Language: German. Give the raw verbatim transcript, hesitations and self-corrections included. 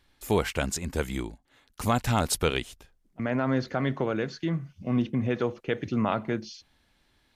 Vorstandsinterview. Quartalsbericht. Mein Name ist Kamil Kowalewski und ich bin Head of Capital Markets